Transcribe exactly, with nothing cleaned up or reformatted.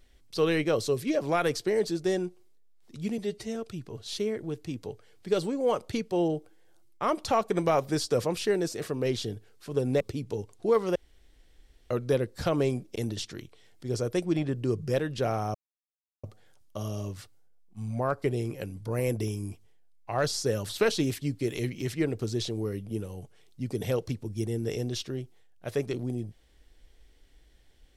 So there you go. So if you have a lot of experiences, then you need to tell people, share it with people, because we want people. I'm talking about this stuff. I'm sharing this information for the net people, whoever they are that are coming industry, because I think we need to do a better job of marketing and branding ourselves, especially if you could, if, if you're in a position where, you know, you can help people get in the industry. I think that we need